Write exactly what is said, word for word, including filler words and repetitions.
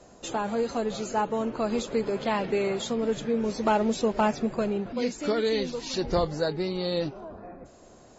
کشورهای خارجی زبان کاهش پیدا کرده. شما راجع به این موضوع برامون صحبت می‌کنین. یک کار شتاب زده